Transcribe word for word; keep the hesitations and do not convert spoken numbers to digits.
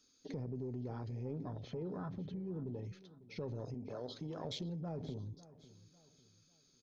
We hebben door de jaren heen al veel avonturen beleefd, zowel in België als in het buitenland.